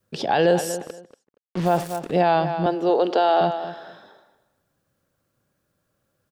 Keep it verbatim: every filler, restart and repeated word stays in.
Nicht alles, was ja man so unter